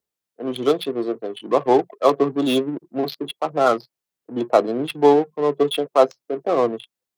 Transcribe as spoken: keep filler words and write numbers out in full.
Um gigante representante do barroco, é autor do livro Música de Parnaso, publicado em Lisboa quando o autor tinha quase setenta anos.